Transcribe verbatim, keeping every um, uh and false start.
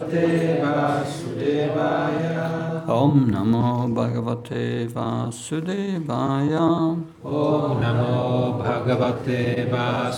Om Namo Bhagavate Vasudevaya. Om Namo Bhagavate Vasudevaya.